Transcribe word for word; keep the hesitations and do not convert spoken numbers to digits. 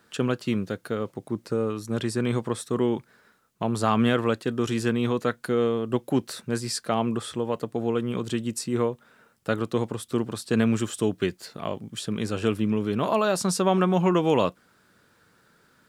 čem letím, tak pokud z neřízeného prostoru mám záměr vletět do řízeného, tak dokud nezískám doslova to povolení od řídícího, tak do toho prostoru prostě nemůžu vstoupit. A už jsem i zažil výmluvy. No ale já jsem se vám nemohl dovolat.